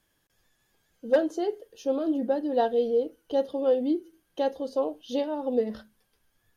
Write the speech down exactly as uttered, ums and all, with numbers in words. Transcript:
vingt-sept chemin du Bas de la Rayée, quatre-vingt-huit, quatre cents, Gérardmer